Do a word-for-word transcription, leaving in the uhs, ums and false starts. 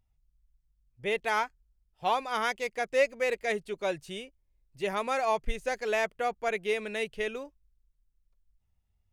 बेटा, हम अहाँकेँ कतेक बेर कहि चुकल छी जे हमर ऑफिसक लैपटॉप पर गेम नहि खेलू?